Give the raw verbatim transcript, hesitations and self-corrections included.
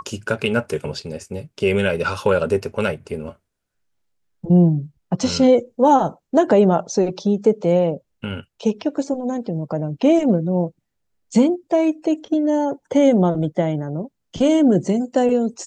きっかけになってるかもしれないですね。ゲーム内で母親が出てこないっていうのは。うん。うん。私は、なんか今、それ聞いてて、うん。結局その、なんていうのかな、ゲームの全体的なテーマみたいなの、ゲーム全体を